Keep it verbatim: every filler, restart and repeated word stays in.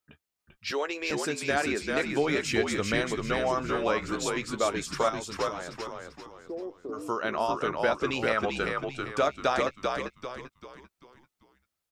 Joining me in Cincinnati is Nick Vujicic, the man with no arms or legs that speaks about his trials and triumphs. For an author, Bethany Hamilton, Duck Dynasty.